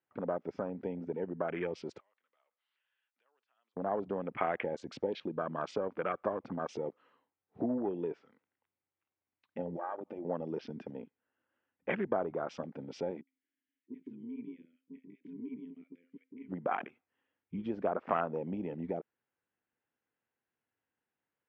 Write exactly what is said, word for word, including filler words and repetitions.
talking about the same things that everybody else is talking about. When I was doing the podcast, especially by myself, that I thought to myself, who will listen? And why would they want to listen to me? Everybody got something to say. It's a medium. It's a medium out there for everybody. You just got to find that medium. You got